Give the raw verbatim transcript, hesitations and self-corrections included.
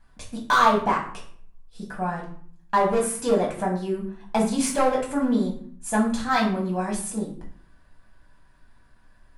"The eye back!" he cried. "I will steal it from you, as you stole it from me some time when you are asleep."